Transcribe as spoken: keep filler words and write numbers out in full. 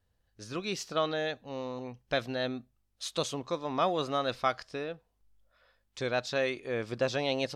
Z drugiej strony mm, pewne stosunkowo mało znane fakty, czy raczej wydarzenia nieco